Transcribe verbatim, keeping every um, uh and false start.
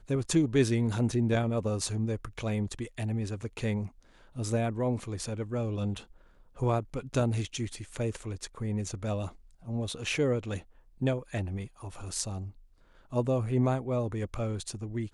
They were too busy in hunting down others whom they proclaimed to be enemies of the king, as they had wrongfully said of Roland, who had but done his duty faithfully to Queen Isabella, and was assuredly no enemy of her son, although he might well be opposed to the weak